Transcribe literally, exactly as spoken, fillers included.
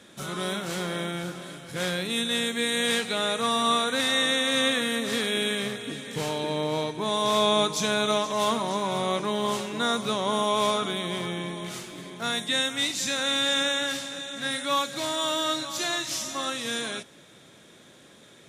خیلی بیقراری بابا، چرا آروم نداری؟ اگه میشه نگاه کن چشمای